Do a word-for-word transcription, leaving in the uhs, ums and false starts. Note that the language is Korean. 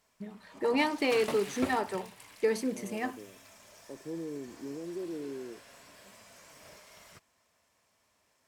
영양제도 중요하죠. 열심히 어, 드세요? 맞아요. 어, 저는 영양제를